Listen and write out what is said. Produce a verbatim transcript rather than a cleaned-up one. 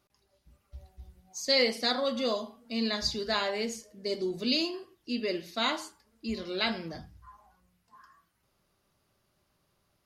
Se desarrolló en las ciudades de Dublín y Belfast, Irlanda.